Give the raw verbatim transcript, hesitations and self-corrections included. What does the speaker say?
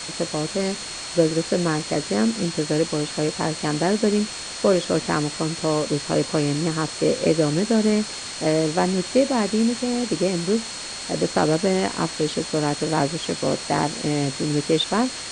ارتفاعات زاگرس مرکزی هم انتظار بارش‌های پراکنده رو داریم. بارش‌ها کماکان تا روزهای پایانی هفته ادامه داره و نکته بعدی اینه که دیگه امروز به سبب افزایش سرعت وزش باد در جنوب کشور